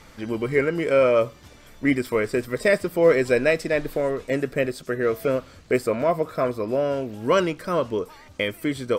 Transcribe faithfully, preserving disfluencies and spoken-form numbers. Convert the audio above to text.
But here, let me uh read this for you. It says, Fantastic Four is a nineteen ninety-four independent superhero film based on Marvel Comics, a long-running comic book, and features the